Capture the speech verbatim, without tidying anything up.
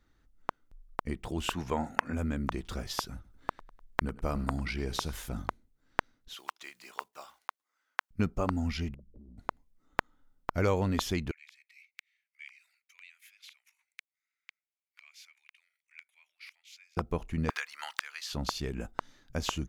Et trop souvent la même détresse, ne pas manger à sa faim, sauter des repas, ne pas manger du tout. Alors on essaye de les aider, mais on ne peut rien faire sans vous. Grâce à vos dons, la Croix-Rouge française apporte une aide alimentaire essentielle à ceux